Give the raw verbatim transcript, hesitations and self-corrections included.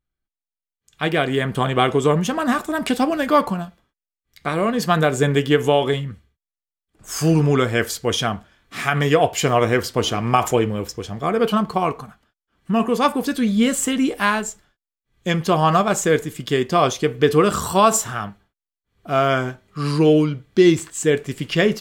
اگر یه امتحانی برگزار میشه من حق دارم کتابو نگاه کنم. قرار نیست من در زندگی واقعیم فرمول رو حفظ باشم، همه آپشن ها رو حفظ باشم، مفاهیم رو حفظ باشم. قراره بتونم کار کنم. مایکروسافت گفته تو یه سری از امتحانا و سرتیفیکیتاش که به طور خاص هم رول بیسد سرتیفیکیت